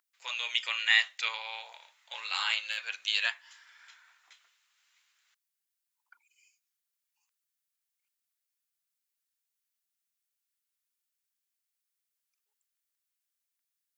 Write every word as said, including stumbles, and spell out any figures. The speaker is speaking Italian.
quando mi connetto online, per dire.